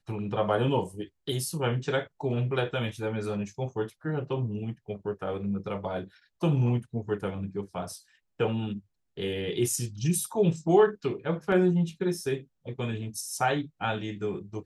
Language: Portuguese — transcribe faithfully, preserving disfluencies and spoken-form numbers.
para um trabalho novo. Isso vai me tirar completamente da minha zona de conforto, porque eu já estou muito confortável no meu trabalho, estou muito confortável no que eu faço. Então, é, esse desconforto é o que faz a gente crescer. É quando a gente sai ali do, do